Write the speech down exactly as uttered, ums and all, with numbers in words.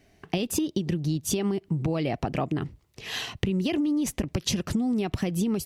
Эти и другие темы более подробно. Премьер-министр подчеркнул необходимость